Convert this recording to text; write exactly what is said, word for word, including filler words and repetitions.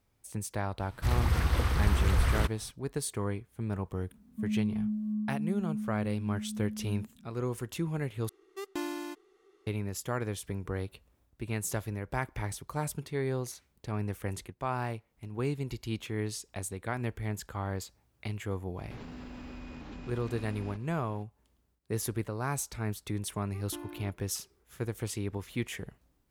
in style dot com, I'm James Jarvis with a story from Middleburg, Virginia. At noon on Friday, March thirteenth, a little over two hundred Hill hitting the start of their spring break began stuffing their backpacks with class materials, telling their friends goodbye, and waving to teachers as they got in their parents' cars and drove away. Little did anyone know, this would be the last time students were on the Hill School campus for the foreseeable future.